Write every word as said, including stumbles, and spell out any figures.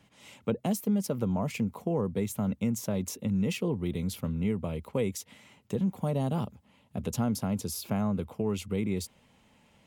But estimates of the Martian core based on InSight's initial readings from nearby quakes didn't quite add up. At the time, scientists found the core's radius